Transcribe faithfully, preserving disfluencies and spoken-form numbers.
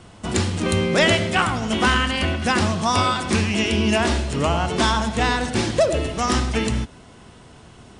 Well, it's gonna find it kind of hard to, you know, run down Cadiz, run to